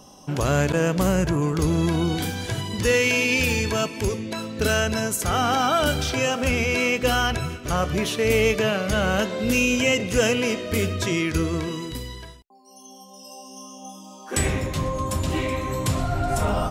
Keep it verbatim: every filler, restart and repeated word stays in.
വരമരുളൂ ദൈവപുത്രന് സാക്ഷ്യമേകാൻ അഭിഷേക അഗ്നിയെ ജ്വലിപ്പിച്ചിടൂ.